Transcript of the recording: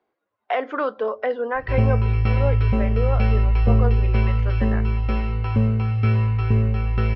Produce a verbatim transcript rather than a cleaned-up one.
El fruto es un aquenio picudo y peludo de unos pocos milímetros de largo.